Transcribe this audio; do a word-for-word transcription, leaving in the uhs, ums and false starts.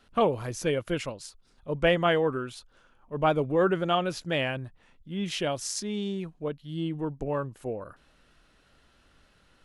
Ho, I say, officials, obey my orders, or by the word of an honest man, ye shall see what ye were born for.